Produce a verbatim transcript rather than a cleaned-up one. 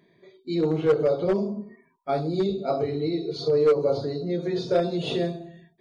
И уже потом они обрели свое последнее пристанище